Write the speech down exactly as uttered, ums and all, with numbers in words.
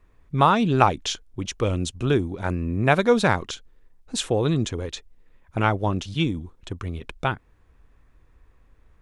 My light, which burns blue and never goes out, has fallen into it, and I want you to bring it back.